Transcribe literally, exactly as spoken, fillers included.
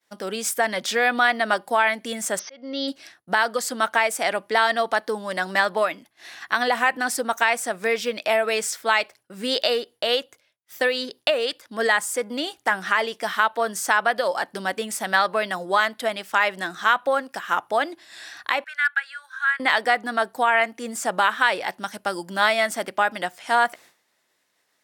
Ang turista na German na mag-quarantine sa Sydney bago sumakay sa eroplano patungo ng Melbourne. Ang lahat ng sumakay sa Virgin Airways Flight V A eight thirty-eight mula Sydney tanghali kahapon Sabado at dumating sa Melbourne ng one twenty-five ng hapon kahapon ay pinapayuhan na agad na mag-quarantine sa bahay at makipag-ugnayan sa Department of Health